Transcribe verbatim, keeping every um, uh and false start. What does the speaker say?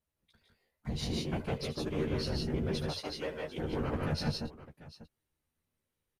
Així sí, aquest seria necessari més fàcilment i amb una casa.